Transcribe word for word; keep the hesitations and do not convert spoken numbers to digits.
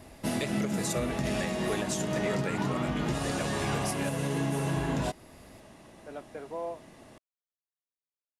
Es profesor en la Escuela Superior de Economía de la Universidad. Se lo observó